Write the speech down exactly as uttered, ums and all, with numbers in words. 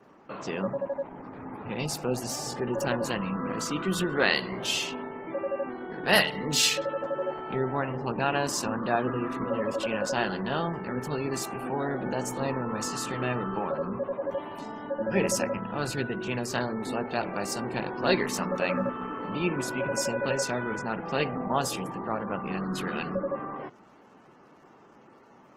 Do. Okay, suppose this is as good a time as any. A Seeker's Revenge. Revenge? You were born in Plagada, so undoubtedly you're familiar with Genos Island, no? Never told you this before, but that's the land where my sister and I were born. Wait a second, I always heard that Genos Island was wiped out by some kind of plague or something. Indeed, we speak of the same place, however it was not a plague, but monsters that brought about the island's ruin.